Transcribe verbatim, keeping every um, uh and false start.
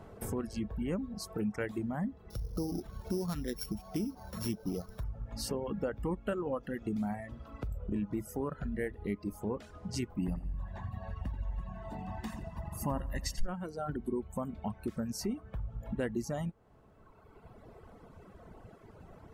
four G P M sprinkler demand to two hundred fifty G P M. So the total water demand will be four hundred eighty-four G P M. For extra hazard group one occupancy, the design